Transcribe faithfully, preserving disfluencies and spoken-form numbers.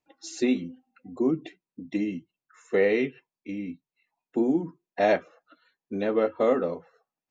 C. Good. D. Fair. E. Poor. F. Never heard of.